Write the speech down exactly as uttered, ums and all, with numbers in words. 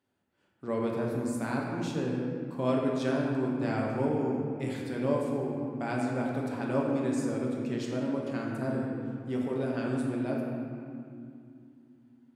رابطتون سرد میشه، کار به جنگ و دعوا و اختلاف و بعضی وقتا طلاق میرسه. حالا تو کشور ما کمتره، یه خورده هنوز ملت